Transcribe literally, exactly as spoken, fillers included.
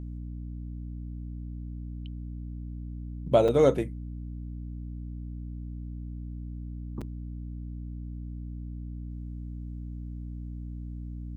Vale, toca a ti.